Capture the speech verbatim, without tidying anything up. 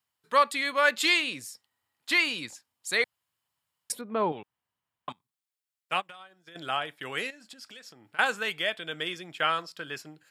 Brought to you by cheese. Cheese. Say with mole. Sometimes in life, your ears just glisten as they get an amazing chance to listen